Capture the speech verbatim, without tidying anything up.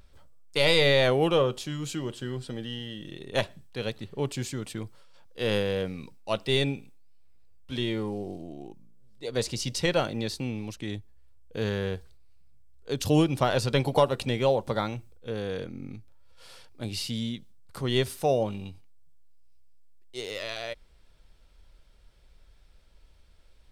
Ja, ja, otteogtyve syvogtyve, som I lige... Ja, det er rigtigt. otteogtyve syvogtyve. Øhm, og den blev... Hvad skal jeg sige? Tættere, end jeg sådan måske... Øh, troede den faktisk. Altså, den kunne godt være knækket over et par gange. Øhm, man kan sige... K I F får en... Yeah,